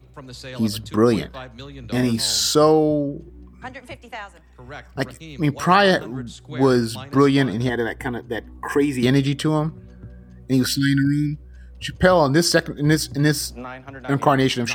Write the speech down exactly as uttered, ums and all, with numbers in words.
from the sale he's of brilliant, and he's so. one hundred fifty thousand. Correct. Like, I mean, Pryor was brilliant, and he had that kind of that crazy energy to him, and he was slaying the room. Chappelle in this second in this in this incarnation of